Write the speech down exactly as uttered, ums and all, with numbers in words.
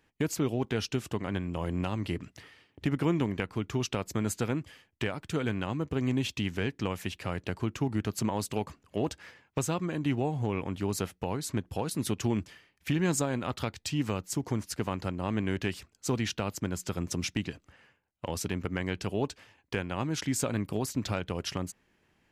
Jetzt will Roth der Stiftung einen neuen Namen geben. Die Begründung der Kulturstaatsministerin: Der aktuelle Name bringe nicht die Weltläufigkeit der Kulturgüter zum Ausdruck. Roth: Was haben Andy Warhol und Joseph Beuys mit Preußen zu tun? Vielmehr sei ein attraktiver, zukunftsgewandter Name nötig, so die Staatsministerin zum Spiegel. Außerdem bemängelte Roth, der Name schließe einen großen Teil Deutschlands